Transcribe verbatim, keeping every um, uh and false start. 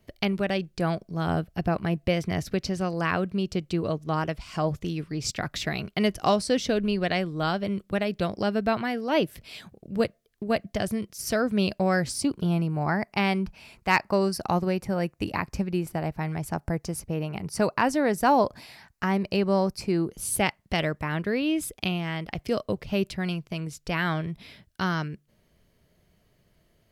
and what I don't love about my business, which has allowed me to do a lot of healthy restructuring. And it's also showed me what I love and what I don't love about my life, what what doesn't serve me or suit me anymore. And that goes all the way to like the activities that I find myself participating in. So as a result, I'm able to set better boundaries and I feel okay turning things down um,